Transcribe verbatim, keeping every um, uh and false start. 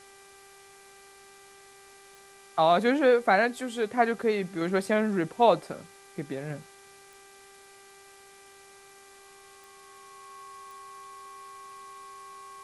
哦，就是反正就是他就可以，比如说先 report 给别人。